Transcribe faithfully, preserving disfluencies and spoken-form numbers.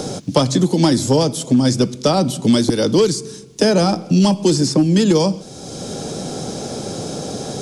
O partido com mais votos, com mais deputados, com mais vereadores, terá uma posição melhor